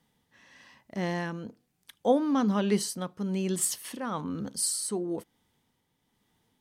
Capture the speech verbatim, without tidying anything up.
Eh, om man har lyssnat på Nils Fram så